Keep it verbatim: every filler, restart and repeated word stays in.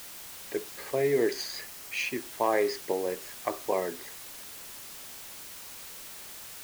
The player's ship fires bullets upward.